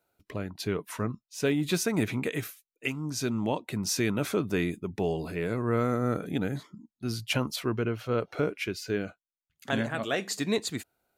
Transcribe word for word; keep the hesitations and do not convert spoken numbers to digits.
playing two up front. So you just think if you can get if Ings and Watkins see enough of the, the ball here, uh, you know, there's a chance for a bit of uh, purchase here. And yeah. it had legs, didn't it? To be